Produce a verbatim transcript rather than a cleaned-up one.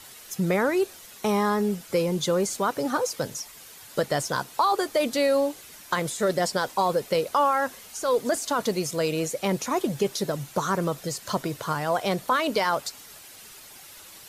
is married and they enjoy swapping husbands. But that's not all that they do. I'm sure that's not all that they are. So let's talk to these ladies and try to get to the bottom of this puppy pile and find out